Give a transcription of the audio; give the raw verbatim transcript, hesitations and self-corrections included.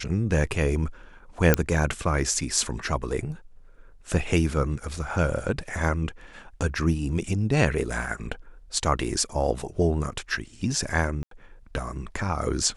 there came Where the Gadflies Cease from Troubling, The Haven of the Herd, and A Dream in Dairyland, studies of walnut trees and dun cows.